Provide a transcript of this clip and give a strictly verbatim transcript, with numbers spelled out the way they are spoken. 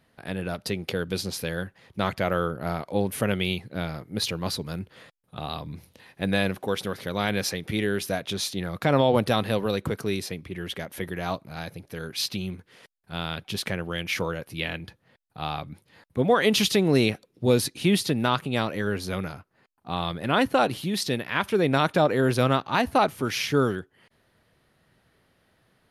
ended up taking care of business there, knocked out our uh, old frenemy, uh, Mister Musselman. Um, and then, of course, North Carolina, Saint Peter's, that just, you know, kind of all went downhill really quickly. Saint Peter's got figured out. Uh, I think their steam uh, just kind of ran short at the end. Um, but more interestingly was Houston knocking out Arizona. Um, and I thought Houston, after they knocked out Arizona, I thought for sure